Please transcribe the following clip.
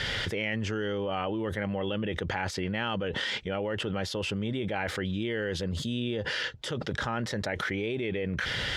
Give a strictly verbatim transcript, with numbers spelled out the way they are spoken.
with Andrew. Uh, we work in a more limited capacity now, but you know, I worked with my social media guy for years, and he took the content I created and